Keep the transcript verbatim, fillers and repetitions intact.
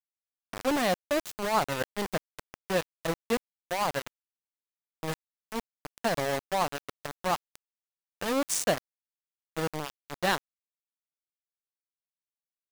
When I attach water into the I give water with kettle or water with a rock. I would set it would knock me down.